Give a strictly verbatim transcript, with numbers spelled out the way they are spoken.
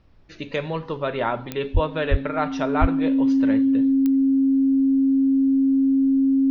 è molto variabile e può avere braccia larghe o strette.